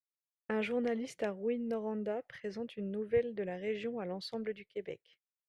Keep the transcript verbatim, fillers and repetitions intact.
Un journaliste à Rouyn-Noranda présente une nouvelle de la région à l'ensemble du Québec.